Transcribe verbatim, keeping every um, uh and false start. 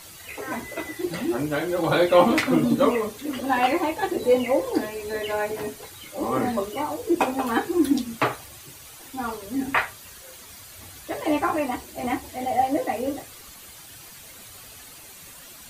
Anh thấy nó phải có đúng luôn. Này thấy có thịt tiên uống rồi rồi rồi. Uống mừng có uống thịt tiên không ạ? Ngon vậy hả? Chấm đây nè, có đây nè, đây nè, đây này, đây nước này nước này.